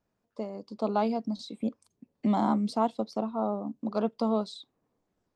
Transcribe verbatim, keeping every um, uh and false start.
ت تطلّعيها تنشّفي ما مش عارفة بصراحة ما جرّبتهاش.